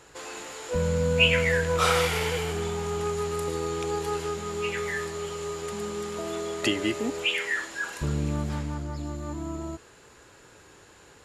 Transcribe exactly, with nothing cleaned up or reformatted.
TV